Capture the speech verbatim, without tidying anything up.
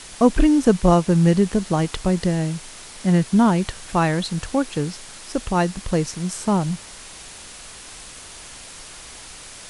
Openings above emitted the light by day, and at night fires and torches supplied the place of the sun.